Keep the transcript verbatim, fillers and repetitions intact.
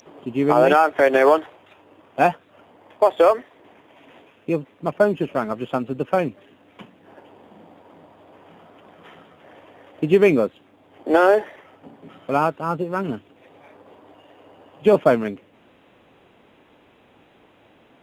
Did you ring oh, me? I don't phone no one. Eh? What's up? Yeah, my phone just rang. I've just answered the phone. Did you ring us? No. Well, how, how did it ring then? Did your phone ring?